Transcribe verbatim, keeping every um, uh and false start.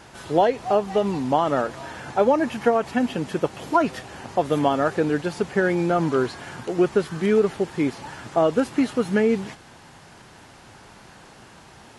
Flight of the monarch. I wanted to draw attention to the plight of the monarch and their disappearing numbers with this beautiful piece. Uh, this piece was made